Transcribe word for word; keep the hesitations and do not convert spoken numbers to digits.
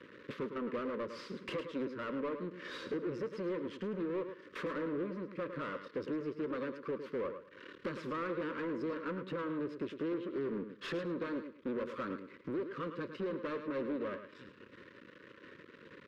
Ich würde dann gerne was Catchiges haben wollten. Ich sitze hier im Studio vor einem riesen Plakat. Das lese ich dir mal ganz kurz vor. Das war ja ein sehr antörnendes Gespräch eben. Schönen Dank, lieber Frank. Wir kontaktieren bald mal wieder.